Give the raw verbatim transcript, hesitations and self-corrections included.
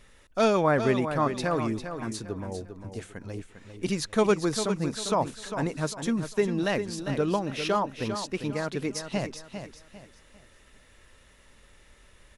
"Oh, I really oh, can't I really tell can't you," tell answered you, the mole indifferently. "It is covered it is with covered something with soft, soft, and it has two it has thin two legs and a long, and sharp thing sticking out of its head."